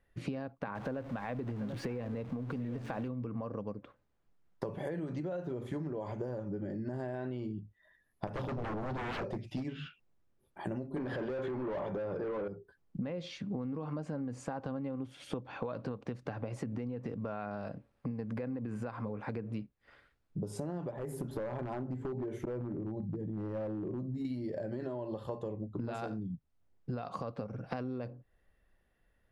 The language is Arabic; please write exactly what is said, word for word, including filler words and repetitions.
فيها بتاع ثلاث معابد هندوسية هناك، ممكن نلف عليهم بالمرة برضو. طب حلو، دي بقى تبقى في يوم لوحدها بما انها يعني هتاخد مجهود ووقت كتير. احنا ممكن نخليها في يوم لوحدها، ايه رأيك؟ ماشي، ونروح مثلا من الساعة تمانية ونص الصبح وقت ما بتفتح، بحيث الدنيا تبقى نتجنب الزحمة والحاجات دي. بس انا بحس بصراحة انا عندي فوبيا شوية من القرود، يعني هي القرود دي آمنة ولا خطر؟ ممكن لا، مثلا. لا خطر، قال لك